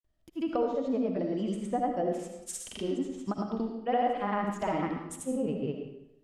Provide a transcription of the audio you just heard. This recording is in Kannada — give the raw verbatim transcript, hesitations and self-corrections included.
ಈ ಕೌಶಲ್ಯಗಳಲ್ಲಿ ಸರ್ಕಲ್ಸ್, ಸ್ಕೇಲ್ಸ್ ಮತ್ತು ರೈಟ್ ಹ್ಯಾಂಡ್ ಸ್ಟ್ಯಾಂಡ್ ಸೇರಿವೆ.